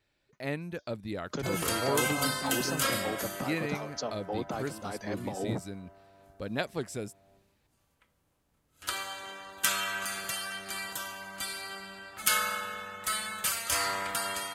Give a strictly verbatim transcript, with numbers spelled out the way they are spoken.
end of the October horror movie season, beginning of the Christmas movie season, but Netflix says